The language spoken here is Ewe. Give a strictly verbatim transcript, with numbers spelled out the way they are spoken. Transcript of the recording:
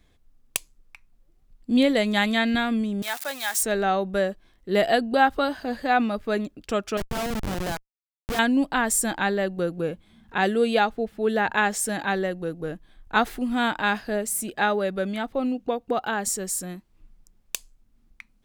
Míele nyanya na mi míaƒe nyaselawo be le egbea ƒe xexea me ƒe trɔtrɔnyawo me la, yanu asẽ ale gbegbe alo yaƒoƒo la asẽ ale gbegbe, afu hã axe si awɔe be míaƒe nukpɔkpɔ asesẽ.